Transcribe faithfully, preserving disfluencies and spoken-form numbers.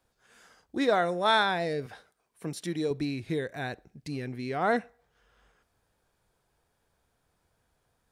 We are live from Studio B here at D N V R.